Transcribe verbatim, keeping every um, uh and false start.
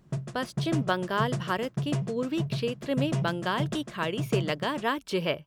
पश्चिम बंगाल भारत के पूर्वी क्षेत्र में बंगाल की खाड़ी से लगा राज्य है।